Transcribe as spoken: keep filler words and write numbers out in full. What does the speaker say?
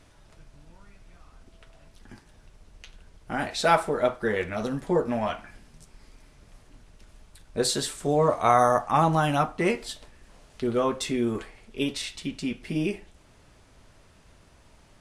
Alright, software upgrade, another important one. This is for our online updates. You go to H T T P